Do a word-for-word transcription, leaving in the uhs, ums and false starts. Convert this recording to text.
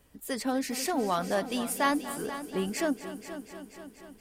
自称是圣王的第三子灵圣。